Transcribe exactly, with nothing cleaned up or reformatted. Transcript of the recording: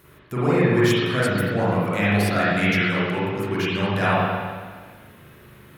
The way in which the present form of Ambleside Nature Notebook, with which no doubt